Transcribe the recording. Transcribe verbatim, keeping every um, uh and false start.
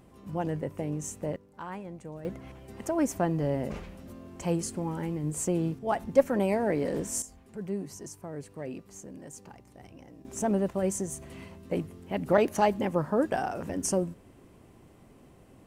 One of the things that I enjoyed, it's always fun to taste wine and see what different areas produce as far as grapes and this type thing. And some of the places, they had grapes I'd never heard of, and so